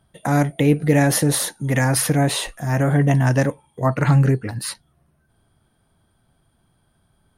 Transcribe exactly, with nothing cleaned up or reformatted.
are tape grasses, grass rush, arrowhead and other water-hungry plants.